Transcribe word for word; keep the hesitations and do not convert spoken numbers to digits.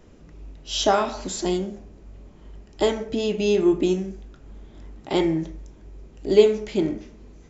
Shah Hussain M P B Rubin and Lim Pin